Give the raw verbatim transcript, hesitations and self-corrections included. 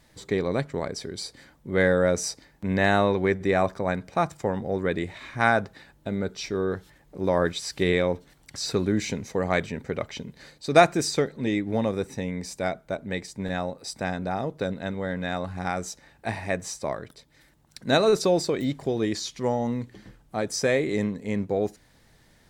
scale electrolyzers, whereas Nel with the alkaline platform already had a mature large-scale solution for hydrogen production. So that is certainly one of the things that, that makes Nel stand out and, and where Nel has a head start. Nel is also equally strong, I'd say, in, in both